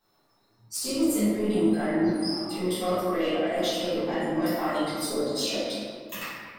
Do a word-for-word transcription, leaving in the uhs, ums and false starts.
Students in pre-kindergarten through twelfth grade are educated at the North Arlington School District.